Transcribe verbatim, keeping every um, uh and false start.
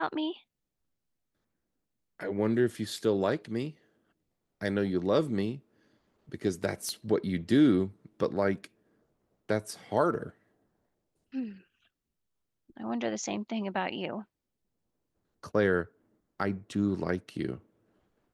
about me? I wonder if you still like me. I know you love me because that's what you do, but like, that's harder. Hmm. I wonder the same thing about you. Claire, I do like you.